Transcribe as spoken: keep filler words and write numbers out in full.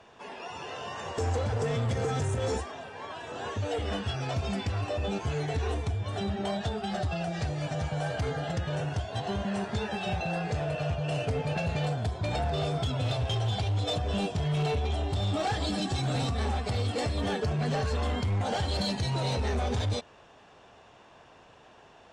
Madani ni kiku ina